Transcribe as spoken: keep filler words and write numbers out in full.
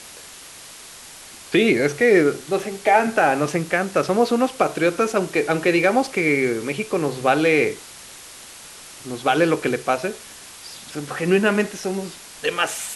Sí, es que nos encanta, nos encanta. Somos unos patriotas, aunque, aunque digamos que México nos vale, nos vale lo que le pase. Genuinamente somos demasiado